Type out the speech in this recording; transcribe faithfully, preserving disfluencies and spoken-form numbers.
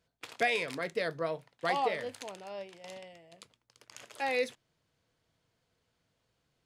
Bam, right there, bro. Right oh, there. This one. Oh, yeah. Hey, it's